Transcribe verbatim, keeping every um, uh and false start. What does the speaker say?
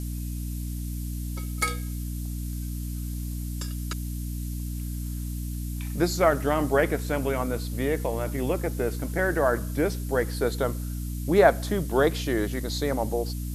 This is our drum brake assembly on this vehicle, and if you look at this, compared to our disc brake system, we have two brake shoes. You can see them on both